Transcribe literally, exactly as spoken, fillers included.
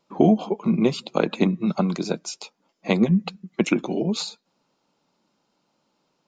Hoch und nicht weit hinten angesetzt, hängend, mittelgroß.